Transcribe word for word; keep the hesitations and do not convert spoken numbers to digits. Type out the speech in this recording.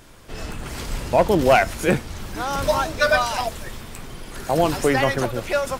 Marco left. No, I'm not. I want to please knock him into the kills. I'm